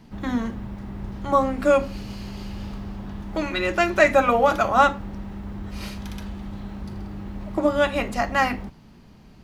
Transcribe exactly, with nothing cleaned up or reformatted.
อืมมึงคือกูไม่ได้ตั้งใจจะรู้อะแต่ว่ากูบังเอิญเห็นแชทนาย